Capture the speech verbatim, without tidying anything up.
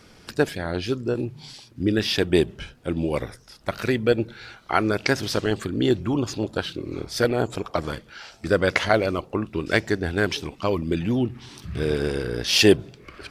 مرتفعة جدا من الشباب المورط، تقريبا عندنا ثلاثة وسبعين بالمئة دون ثمانية عشر سنة في القضايا. بطبيعة الحال أنا قلت ونأكد هنا باش نلقاو المليون شاب